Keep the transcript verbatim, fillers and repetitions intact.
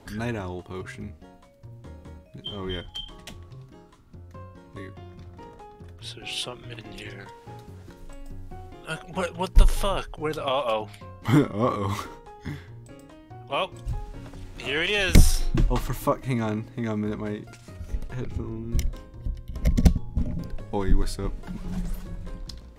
Night Owl potion. Oh yeah. Here. So there's something in here. Uh, what? What the fuck? Where the? Uh oh. uh oh. Well, here he is. Oh, for fuck! Hang on, hang on a minute. My headphone. Oi, what's up?